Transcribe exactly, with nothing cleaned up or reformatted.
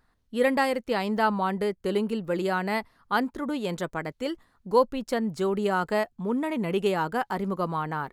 இரண்டாயிரத்து ஐந்தாம் ஆண்டு தெலுங்கில் வெளியான அந்த்ருடு என்ற படத்தில் கோபிசந்த் ஜோடியாக முன்னணி நடிகையாக அறிமுகமானார்.